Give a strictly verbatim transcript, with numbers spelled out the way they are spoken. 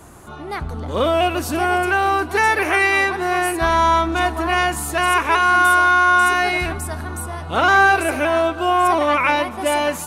نقلة ورسل وترحيبنا مثل السحايب ارحبوا عد